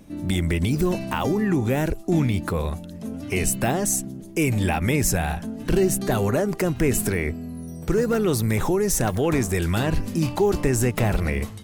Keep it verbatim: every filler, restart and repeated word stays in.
Bienvenido a un lugar único. Estás en La Mesa, Restaurant Campestre. Prueba los mejores sabores del mar y cortes de carne.